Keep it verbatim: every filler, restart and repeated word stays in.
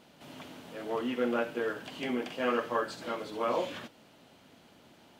and will even let their human counterparts come as well.